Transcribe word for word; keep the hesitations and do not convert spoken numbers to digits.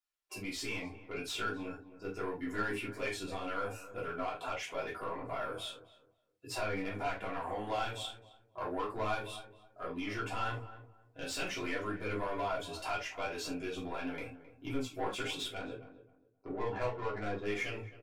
to be seen, but it's certain that there will be very few places on Earth that are not touched by the coronavirus. It's having an impact on our home lives, our work lives, our leisure time, and essentially every bit of our lives is touched by this invisible enemy. Even sports are suspended. The World Health Organization